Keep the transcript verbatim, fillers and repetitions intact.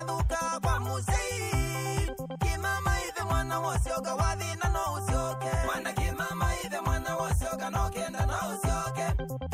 Duka kwa musei Kimama ithe mwana wosioka wathina no usioke Mwana kimama ithe mwana wosioka no kenda no usioke